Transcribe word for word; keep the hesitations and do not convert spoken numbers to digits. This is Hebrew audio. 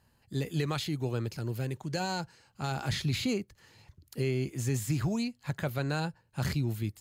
למה שהיא גורמת לנו. והנקודה השלישית, זה זיהוי הכוונה החיובית.